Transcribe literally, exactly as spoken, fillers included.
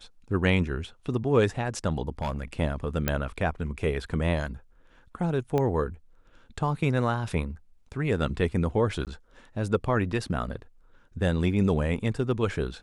The Rangers, for the boys had stumbled upon the camp of the men of Captain McKay's command, crowded forward, talking and laughing, three of them taking the horses as the party dismounted, then leading the way into the bushes.